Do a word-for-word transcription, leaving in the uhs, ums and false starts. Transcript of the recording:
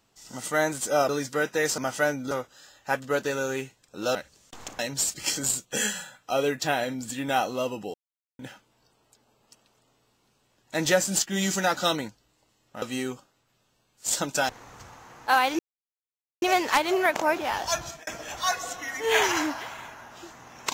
My friends, it's uh, Lily's birthday, so my friend, uh, happy birthday, Lily. I love it times because other times you're not lovable. No. And Justin, screw you for not coming. I love you. Sometime. Oh, I didn't even. I didn't record yet. I'm, I'm